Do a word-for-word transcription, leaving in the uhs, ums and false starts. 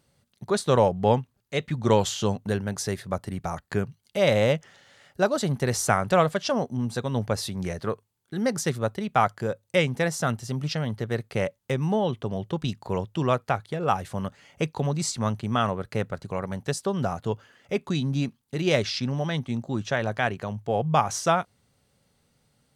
Questo robo è più grosso del MagSafe Battery Pack e la cosa interessante, allora facciamo un secondo un passo indietro. Il MagSafe Battery Pack è interessante semplicemente perché è molto molto piccolo, tu lo attacchi all'iPhone, è comodissimo anche in mano perché è particolarmente stondato e quindi riesci in un momento in cui c'hai la carica un po' bassa